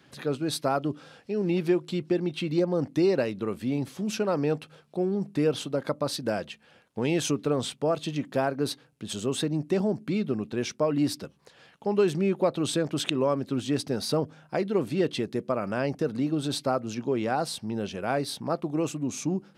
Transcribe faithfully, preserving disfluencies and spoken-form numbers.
do Estado em um nível que permitiria manter a hidrovia em funcionamento com um terço da capacidade. Com isso, o transporte de cargas precisou ser interrompido no trecho paulista. Com dois mil e quatrocentos quilômetros de extensão, a hidrovia Tietê-Paraná interliga os estados de Goiás, Minas Gerais, Mato Grosso do Sul,